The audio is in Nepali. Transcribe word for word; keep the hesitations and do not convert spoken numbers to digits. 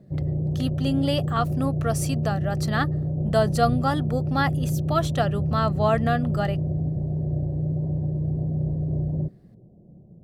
किपलिङले आफ्नो प्रसिद्ध रचना द जङ्गल बुकमा स्पष्ट रूपमा वर्णन गरे।